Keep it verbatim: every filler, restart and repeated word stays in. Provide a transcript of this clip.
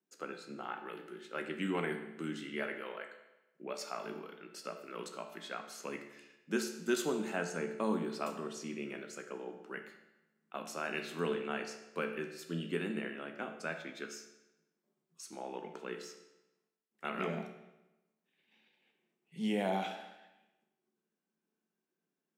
but it's not really bougie. Like if you want to bougie, you gotta go like West Hollywood and stuff in those coffee shops. Like this this one has like, oh, yes, outdoor seating and it's like a little brick outside. It's really nice, but it's when you get in there, you're like, oh, it's actually just a small little place. I don't know. Yeah. yeah.